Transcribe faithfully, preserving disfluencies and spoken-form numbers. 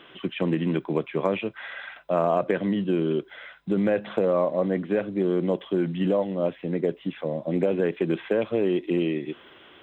construction des lignes de covoiturage a permis de, de mettre en exergue notre bilan assez négatif en, en gaz à effet de serre et, et